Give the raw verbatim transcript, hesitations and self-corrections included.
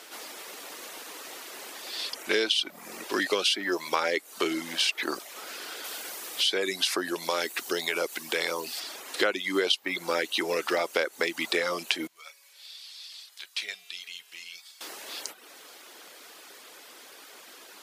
This, where you're going to see your mic boost, your settings for your mic to bring it up and down. If you've got a U S B mic, you want to drop that maybe down to, uh, to ten D B.